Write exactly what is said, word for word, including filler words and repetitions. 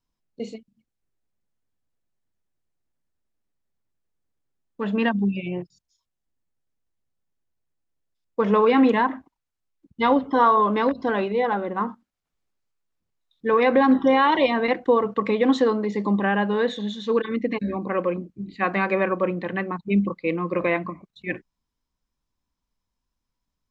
Sí, sí. Pues mira, pues, pues lo voy a mirar. Me ha gustado, me ha gustado la idea, la verdad. Lo voy a plantear y a ver por, porque yo no sé dónde se comprará todo eso. Eso seguramente tenga que comprarlo por, in- o sea, tenga que verlo por internet más bien, porque no creo que hayan confusión.